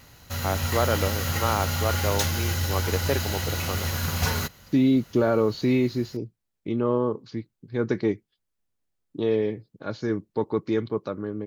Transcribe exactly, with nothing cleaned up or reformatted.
a ayudar a los demás, a ayudarte a vos mismo, a crecer como persona. Sí, claro, sí, sí, sí. Y no, sí, fíjate que eh, hace poco tiempo también me